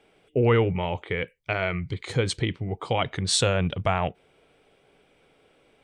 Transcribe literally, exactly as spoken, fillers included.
oil market um, because people were quite concerned about